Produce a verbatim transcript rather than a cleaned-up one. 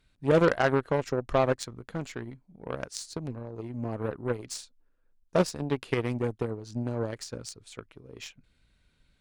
The other agricultural products of the country were at similarly moderate rates, thus indicating that there was no excess of circulation.